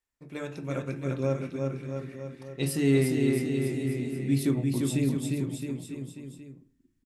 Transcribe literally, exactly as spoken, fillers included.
simplemente para perpetuar ese vicio compulsivo.